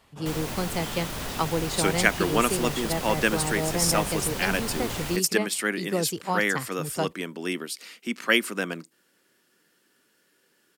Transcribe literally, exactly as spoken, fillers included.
So in chapter one of Philippians, Paul demonstrates his selfless attitude. It's demonstrated in his prayer for the Philippian believers. He prayed for them and